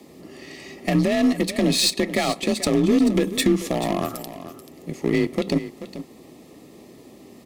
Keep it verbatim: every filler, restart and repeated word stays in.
And then it's going to stick out just a little bit too far. If we put the